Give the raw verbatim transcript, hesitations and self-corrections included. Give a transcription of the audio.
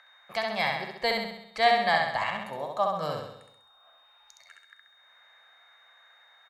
căn nhà đức tin trên nền tảng của con người.